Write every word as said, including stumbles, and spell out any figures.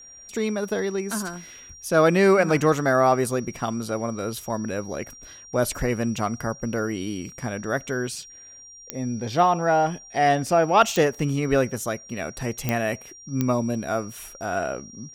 stream at the very least. Uh-huh. So I knew, and like George Romero obviously becomes uh, one of those formative like Wes Craven, John Carpenter-y kind of directors in the genre. And so I watched it thinking it'd be like this like, you know, Titanic moment of uh,